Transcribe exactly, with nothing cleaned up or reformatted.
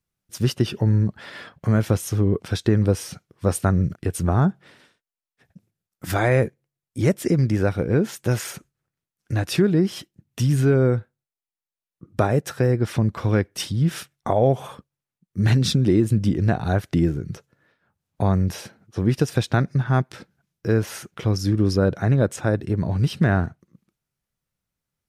Das ist wichtig, um, um etwas zu verstehen, was, was dann jetzt war. Weil jetzt eben die Sache ist, dass natürlich diese Beiträge von Korrektiv auch Menschen lesen, die in der AfD sind. Und so wie ich das verstanden habe, ist Klaus Sülow seit einiger Zeit eben auch nicht mehr